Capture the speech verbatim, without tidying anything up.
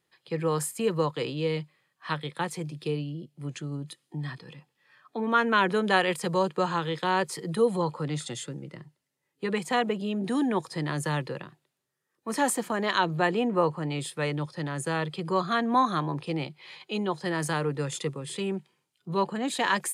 که راستی واقعی حقیقت دیگری وجود نداره. عموماً مردم در ارتباط با حقیقت دو واکنش نشون میدن. یا بهتر بگیم دو نقطه نظر دارن. متاسفانه اولین واکنش و نقطه نظر که گاهن ما هم ممکنه این نقطه نظر رو داشته باشیم، واکنش عکس